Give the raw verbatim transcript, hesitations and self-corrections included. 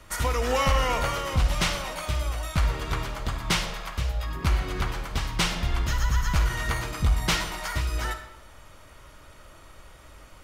For the world.